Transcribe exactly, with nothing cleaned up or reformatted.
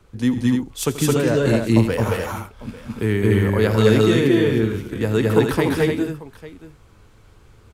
liv, liv, så gider, så gider jeg ikke at være her. Øh, og jeg havde ikke, jeg havde ikke konkrete